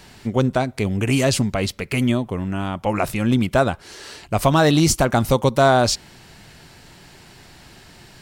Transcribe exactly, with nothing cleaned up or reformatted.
en cuenta que Hungría es un país pequeño con una población limitada. La fama de Liszt alcanzó cotas